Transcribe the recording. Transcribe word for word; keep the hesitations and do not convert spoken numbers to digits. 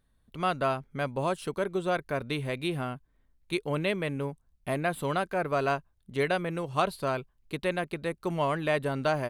ਪਰਮਾਤਮਾ ਦਾ ਮੈਂ ਬਹੁਤ ਸ਼ੁਕਰਗੁਜ਼ਾਰ ਕਰਦੀ ਹੈਗੀ ਹਾਂ ਕਿ ਉਹਨੇ ਮੈਨੂੰ ਐਨਾ ਸੋਹਣਾ ਘਰਵਾਲਾ ਜਿਹੜਾ ਮੈਨੂੰ ਹਰ ਸਾਲ ਕਿਤੇ ਨਾ ਕਿਤੇ ਘੁੰਮਾਉਣ ਲੈ ਜਾਂਦਾ ਹੈ।